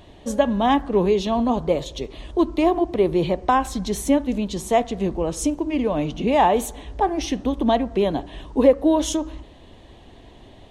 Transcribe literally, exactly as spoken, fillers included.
da macro-região Nordeste. O termo prevê repasse de cento e vinte e sete vírgula cinco milhões de reais para o Instituto Mário Pena. O recurso